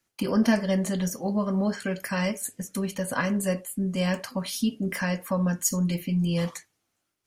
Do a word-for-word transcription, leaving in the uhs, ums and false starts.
Die Untergrenze des oberen Muschelkalks ist durch das Einsetzen der Trochiten-Kalk-Formation definiert.